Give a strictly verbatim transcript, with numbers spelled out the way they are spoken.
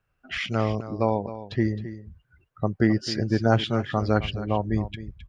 International Law Team competes in the National Transaction Law Meet.